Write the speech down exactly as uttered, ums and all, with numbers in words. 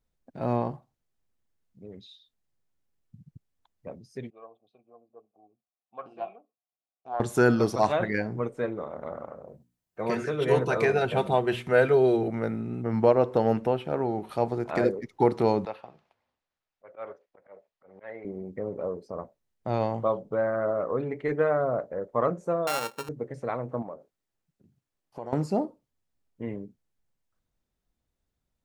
اه. ماشي. لا مش سيرجيو راموس، مش سيرجيو راموس جاب جول. لا، مارسيلو. مارسيلو صح كارفاخال، جامد. مارسيلو آه. كان كانت مارسيلو جامد شوطة قوي كده، شاطها كان. بشماله من من بره ال تمنتاشر وخبطت كده في ايوه ايد كورتوا ودخل. افتكرت افتكرت كان نهائي جامد قوي بصراحه. اه. طب آه، قول لي كده. آه، فرنسا فازت بكأس العالم كام مرة؟ فرنسا. امم